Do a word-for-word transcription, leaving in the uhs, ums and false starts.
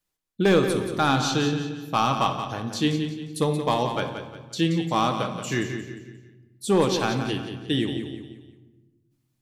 六祖大师法宝坛经宗宝本精华短句，作产品第五。